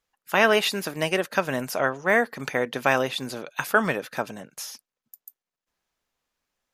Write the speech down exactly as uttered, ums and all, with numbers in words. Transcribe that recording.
Violations of negative covenants are rare compared to violations of affirmative covenants.